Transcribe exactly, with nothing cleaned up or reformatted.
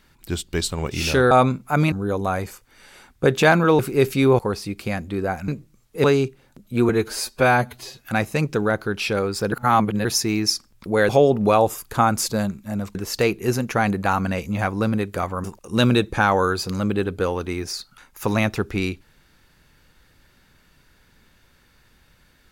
just based on what you know? Sure. Um, I mean, real life. But generally, if, if you, of course, you can't do that. And Italy, you would expect, and I think the record shows that communities where hold wealth constant, and if the state isn't trying to dominate and you have limited government, limited powers and limited abilities, philanthropy